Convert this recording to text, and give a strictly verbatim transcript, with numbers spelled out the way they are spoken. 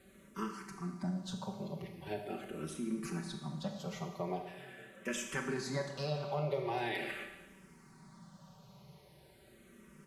acht und dann zu gucken, ob ich um halb acht oder sieben, vielleicht sogar um sechs Uhr schon komme. Das stabilisiert ihn ungemein.